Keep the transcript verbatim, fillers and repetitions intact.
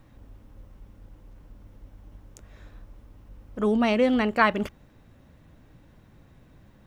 รู้ไหมเรื่องนั้นกลายเป็น